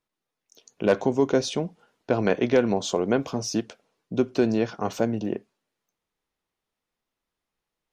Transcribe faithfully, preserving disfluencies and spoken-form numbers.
La convocation permet également sur le même principe d'obtenir un familier.